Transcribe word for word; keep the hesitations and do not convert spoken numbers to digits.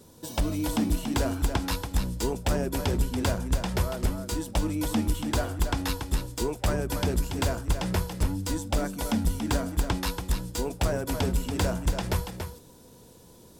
This booty is a killer. Vampire be the killer. This booty is a killer. Vampire be the killer. This back is a killer. Vampire be the killer.